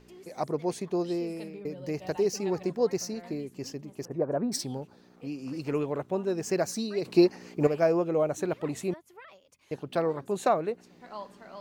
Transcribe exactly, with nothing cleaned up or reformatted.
a propósito de, de esta tesis o esta hipótesis, que, que, ser, que sería gravísimo, y, y que lo que corresponde de ser así es que, y no me cabe duda que lo van a hacer las policías, escuchar a los responsables.